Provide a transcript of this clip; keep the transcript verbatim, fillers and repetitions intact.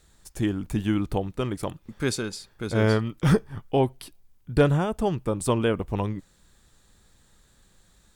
till, till jultomten liksom. Precis, precis. Um, och den här tomten som levde på någon